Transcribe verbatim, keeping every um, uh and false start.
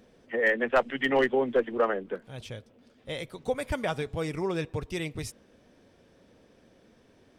eh, ne sa più di noi Conte sicuramente. Eh certo. E come è cambiato poi il ruolo del portiere in questi